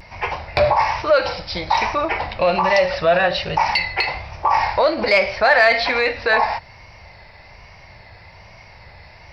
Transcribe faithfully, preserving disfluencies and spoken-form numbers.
Локсичичику. Он, блядь, сворачивается. Он, блядь, сворачивается.